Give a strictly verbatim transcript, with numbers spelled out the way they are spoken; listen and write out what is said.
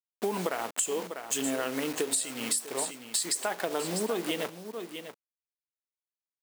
Un braccio, generalmente il sinistro, si stacca dal muro e viene